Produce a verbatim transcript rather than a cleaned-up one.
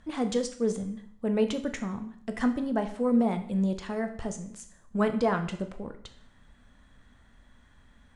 The sun had just risen when Maitre Bertram, accompanied by four men in the attire of peasants, went down to the port.